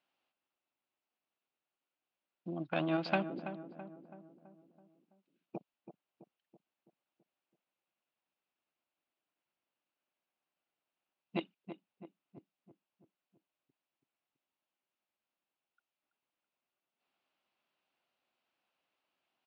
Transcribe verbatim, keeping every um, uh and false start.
Montañosa. Sí, sí, sí.